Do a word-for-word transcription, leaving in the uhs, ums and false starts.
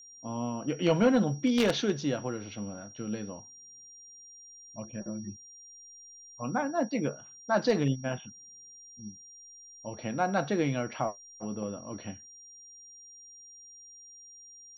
哦，有有没有那种毕业设计啊，或者是什么的，就那种？OK OK。哦，那那这个那这个应该是，嗯，OK，那那这个应该是差不多的。OK。